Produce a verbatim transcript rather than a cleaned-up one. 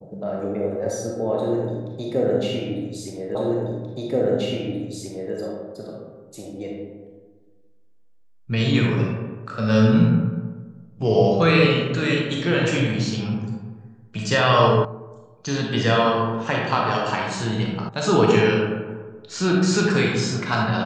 呃，有没有人家试过，就是一一个人去旅行的这种，一个人去旅行的这种这种经验？没有诶，可能我会对一个人去旅行比较，就是比较害怕，比较排斥一点吧。但是我觉得是是可以试看的，